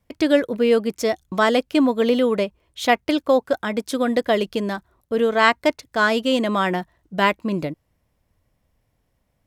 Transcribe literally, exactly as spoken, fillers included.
റാക്കറ്റുകൾ ഉപയോഗിച്ച് വലയ്ക്ക് മുകളിലൂടെ shuttle cock അടിച്ചുകൊണ്ട് കളിക്കുന്ന ഒരു റാക്കറ്റ് കായിക ഇനമാണ് ബാഡ്മിന്റൺ.